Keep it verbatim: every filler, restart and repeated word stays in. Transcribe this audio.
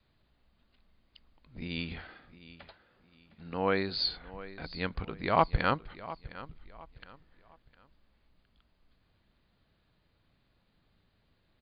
the noise at the input of the op amp,